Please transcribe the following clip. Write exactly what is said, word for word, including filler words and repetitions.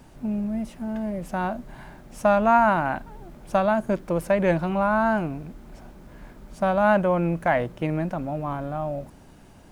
ไม่ใช่ซาซาร่าซาร่าคือตัวไส้เดือนข้างล่างซาร่าโดนไก่กินมาตั้งแต่เมื่อวานแล้ว